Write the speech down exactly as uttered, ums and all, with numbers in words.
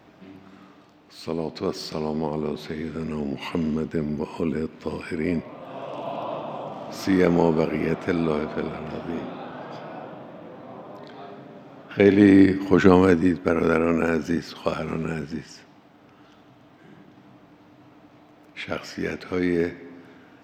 الصلاة والسلام على سيدنا محمد وآله الطاهرين سیما بقیت الله فی الارضین. خیلی خوش آمدید برادران عزیز، خواهران عزیز. شخصیت های